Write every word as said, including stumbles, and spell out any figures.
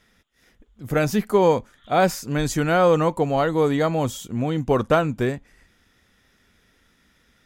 Francisco, has mencionado, ¿no?, como algo, digamos, muy importante,